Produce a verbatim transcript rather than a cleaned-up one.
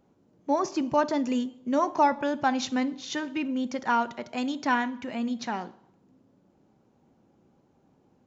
Most importantly, no corporal punishment should be meted out at any time to any child.